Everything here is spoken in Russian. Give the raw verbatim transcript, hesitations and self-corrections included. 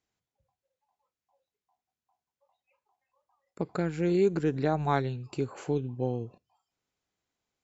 покажи игры для маленьких футбол